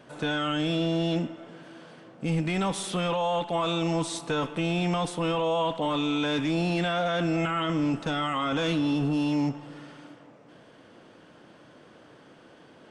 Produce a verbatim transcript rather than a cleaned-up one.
اهدنا الصراط المستقيم صراط الذين أنعمت عليهم